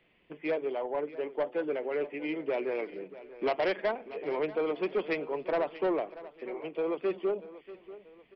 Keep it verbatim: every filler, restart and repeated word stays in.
de la guardia, del cuartel de la Guardia Civil de Aldea del Rey. La pareja, en el momento de los hechos, se encontraba sola en el momento de los hechos